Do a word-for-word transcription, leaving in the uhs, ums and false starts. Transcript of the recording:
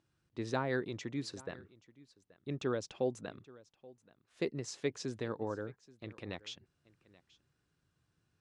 Desire introduces them. Interest holds them. Fitness fixes their order and connection.